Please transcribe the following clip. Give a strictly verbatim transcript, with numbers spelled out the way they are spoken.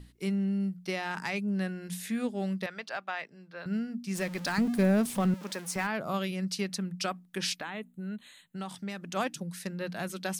in der eigenen Führung der Mitarbeitenden dieser Gedanke von potenzialorientiertem Job gestalten noch mehr Bedeutung findet. Also dass